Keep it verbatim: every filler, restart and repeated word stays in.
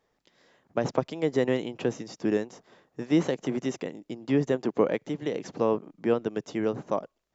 by sparking a genuine interest in students these activities can induce them to proactively explore beyond the material taught